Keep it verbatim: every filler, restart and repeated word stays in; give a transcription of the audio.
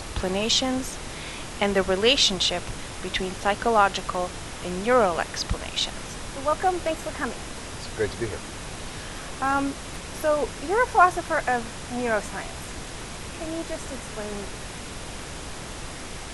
explanations and the relationship between psychological and neural explanations. Welcome, thanks for coming. It's great to be here. Um, so, you're a philosopher of neuroscience. Can you just explain